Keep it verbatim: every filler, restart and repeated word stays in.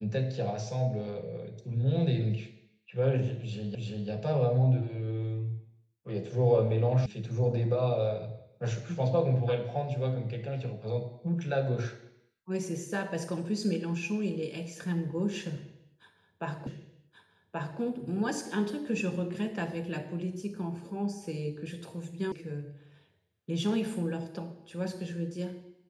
une tête qui rassemble, heu, tout le monde et donc tu vois, j'ai j'ai j'ai il y a pas vraiment de oui, il y a toujours, heu, mélange, il fait toujours débat, heu, je je pense pas qu'on pourrait le prendre, tu vois, comme quelqu'un qui représente toute la gauche. Ouais, c'est ça, parce qu'en plus Mélenchon, il est extrême gauche. Par con par contre, moi, ce un truc que je regrette avec la politique en France et que je trouve bien que les gens, ils font leur temps. Tu vois ce que je veux dire?